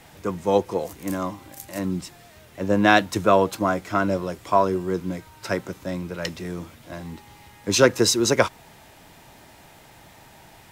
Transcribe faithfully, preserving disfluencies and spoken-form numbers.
the vocal, you know, and and then that developed my kind of like polyrhythmic type of thing that I do, and it was like this. It was like a